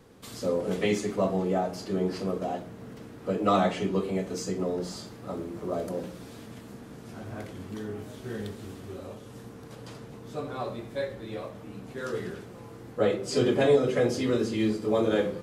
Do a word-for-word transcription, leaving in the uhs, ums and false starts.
So at a basic level, yeah, it's doing some of that, but not actually looking at the signals on arrival. I have to hear experiences uh, somehow detect the, uh, the carrier. Right, so depending on the transceiver that's used, the one that I've